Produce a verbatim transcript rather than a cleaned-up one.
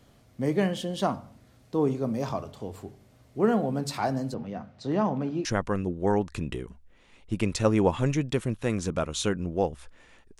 每个人身上都有一个美好的托付，无论我们才能怎么样，只要我们一 trapper in the world can do. He can tell you a hundred different things about a certain wolf,